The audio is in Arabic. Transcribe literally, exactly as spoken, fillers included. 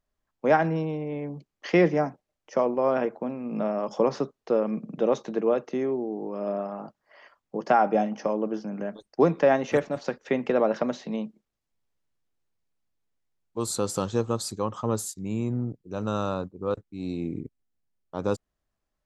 ويعني خير يعني. إن شاء الله هيكون آه، خلاصة آه، دراستي دلوقتي و... آه، وتعب يعني إن شاء الله بإذن الله. وأنت يعني شايف نفسك فين كده بعد خمس سنين؟ بص يا اسطى، انا شايف نفسي كمان خمس سنين اللي انا دلوقتي